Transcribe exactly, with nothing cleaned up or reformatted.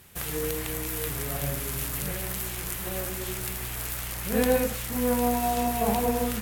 It's wrong.